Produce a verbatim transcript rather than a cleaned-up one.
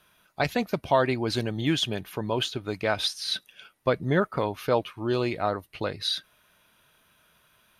I think the party was an amusement for most of the guests, but Mirko felt really out of place.